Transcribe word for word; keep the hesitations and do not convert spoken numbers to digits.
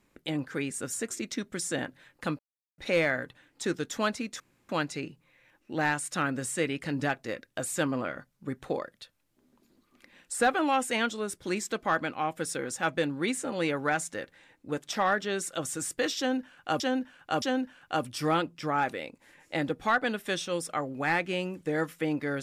increase of sixty-two percent compared to the twenty twenty last time the city conducted a similar report. Seven Los Angeles Police Department officers have been recently arrested with charges of suspicion of, of, of drunk driving, and department officials are wagging their fingers